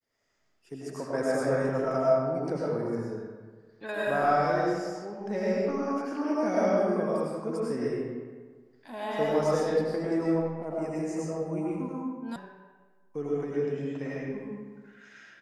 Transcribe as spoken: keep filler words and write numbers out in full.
que eles começam a retratar muita coisa. É. Mas com o tempo ela fica legal, eu gosto, eu gostei. Foi uma É. série que prendeu a minha atenção muito Não. por um período de tempo.